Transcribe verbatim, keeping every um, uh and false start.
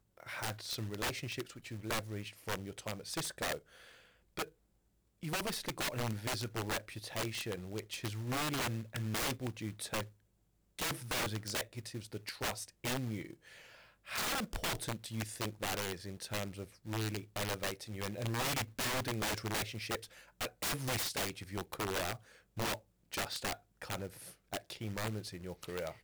had some relationships which you've leveraged from your time at Cisco, but you've obviously got an invisible reputation which has really en- enabled you to give those executives the trust in you. How important do you think that is in terms of really elevating you and, and really building those relationships at every stage of your career, not just at kind of at key moments in your career?